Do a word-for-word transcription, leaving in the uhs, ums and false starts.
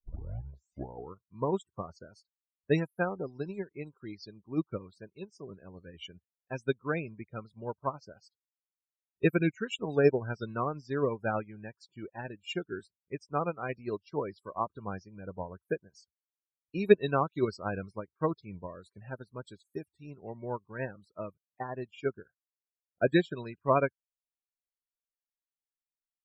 slower, most processed, they have found a linear increase in glucose and insulin elevation as the grain becomes more processed. If a nutritional label has a non-zero value next to added sugars, it's not an ideal choice for optimizing metabolic fitness. Even innocuous items like protein bars can have as much as fifteen or more grams of added sugar. Additionally, product